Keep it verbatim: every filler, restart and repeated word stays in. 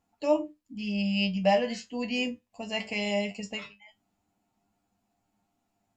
Tu di, di bello, di studi, cos'è che, che stai finendo?